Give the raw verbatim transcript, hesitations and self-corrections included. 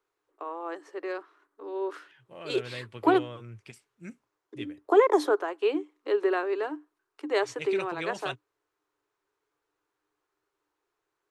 Oh, ¿en serio? Uf. Oh, la verdad, el Pokémon... ¿Cuál... ¿Qué... ¿Mm? Dime. ¿Cuál era su ataque? ¿El de la vela? ¿Qué te hace? Es te que los Pokémon a la casa.